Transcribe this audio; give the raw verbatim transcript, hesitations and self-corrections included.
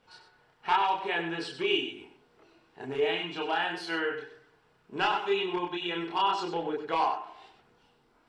How can this be? And the angel answered, Nothing will be impossible with God.